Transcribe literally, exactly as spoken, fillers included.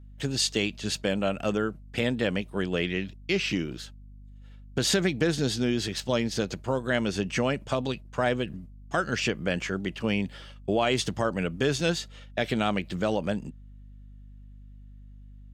to the state to spend on other pandemic-related issues. Pacific Business News explains that the program is a joint public-private partnership venture between Hawaii's Department of Business, Economic Development,